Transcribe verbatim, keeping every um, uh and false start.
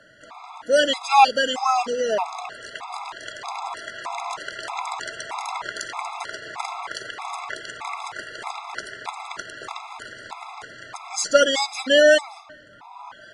for any job anywhere in the world. Study engineering,